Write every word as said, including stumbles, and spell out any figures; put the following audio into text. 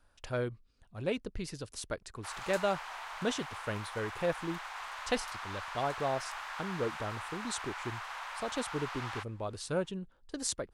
At home, I laid the pieces of the spectacles together, measured the frames very carefully, tested the left eyeglass, and wrote down a full description such as would have been given by the surgeon to the spectacle.